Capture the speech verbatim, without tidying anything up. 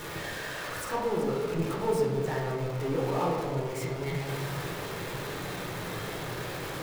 二日坊主、三日坊主みたいなのってよくあると思うんですよね。